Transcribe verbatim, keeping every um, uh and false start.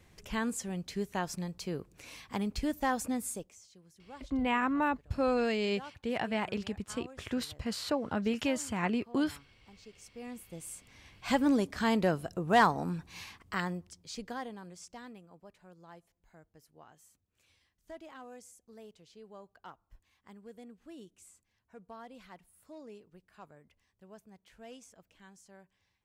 cancer in two thousand two, and in two thousand six she was rushed. Nærmere på øh, det at være L G B T plus person og hvilke særlige udfordringer. And she experienced this heavenly kind of realm, and she got an understanding of what her life purpose was. thirty hours later, she woke up, and within weeks, her body had fully recovered. There wasn't a trace of cancer